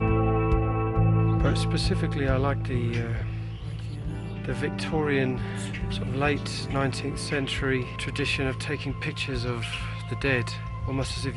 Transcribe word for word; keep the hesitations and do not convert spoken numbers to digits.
But specifically I like the uh, the Victorian, sort of late nineteenth century tradition of taking pictures of the dead, almost as if